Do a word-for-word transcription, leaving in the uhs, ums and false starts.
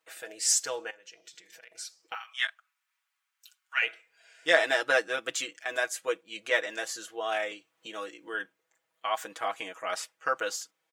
and he's still managing to do things. Um, yeah. Right. Yeah, and uh, but but you and that's what you get, and this is why, you know, we're often talking across purpose